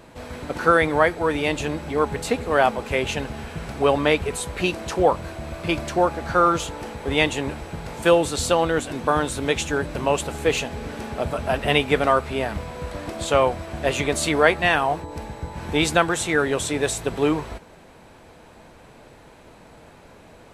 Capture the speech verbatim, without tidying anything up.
occurring right where the engine, your particular application, will make its peak torque. Peak torque occurs where the engine fills the cylinders and burns the mixture the most efficient of, at any given R P M. So as you can see right now, these numbers here, you'll see this, the blue